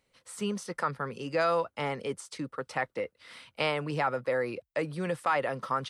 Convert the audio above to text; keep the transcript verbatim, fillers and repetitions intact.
seems to come from ego, and it's to protect it. And we have a very a unified unconscious